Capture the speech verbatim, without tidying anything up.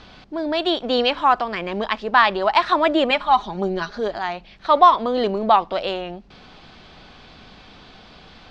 มึงไม่ดีดีไม่พอตรงไหนเนี่ยมึงอธิบายดิว่าไอ้คำว่าดีไม่พอของมึงอะคืออะไรเขาบอกมึงหรือมึงบอกตัวเอง